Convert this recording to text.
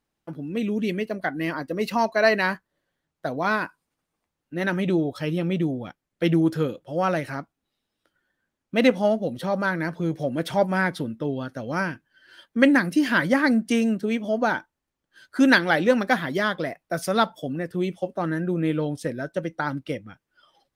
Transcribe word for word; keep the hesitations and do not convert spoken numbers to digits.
ผมไม่รู้ดิไม่จำกัดแนวอาจจะไม่ชอบก็ได้นะแต่ว่าแนะนำให้ดูใครที่ยังไม่ดูอ่ะไปดูเถอะเพราะว่าอะไรครับไม่ได้เพราะว่าผมชอบมากนะคือผมมาชอบมากส่วนตัวแต่ว่าเป็นหนังที่หายากจริงทวิภพอ่ะคือหนังหลายเรื่องมันก็หายากแหละแต่สำหรับผมเนี่ยทวิภพตอนนั้นดูในโรงเสร็จแล้วจะไปตามเก็บอ่ะ